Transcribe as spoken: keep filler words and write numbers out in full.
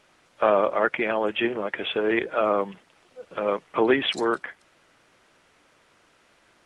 uh, archaeology, like I say, um, uh, police work,